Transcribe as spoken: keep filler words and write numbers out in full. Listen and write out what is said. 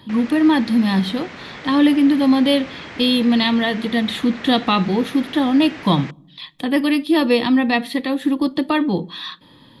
গ্রুপের মাধ্যমে আসো তাহলে কিন্তু তোমাদের এই মানে আমরা যেটা সুদটা পাবো সুদটা অনেক কম। তাতে করে কি হবে, আমরা ব্যবসাটাও শুরু করতে পারবো,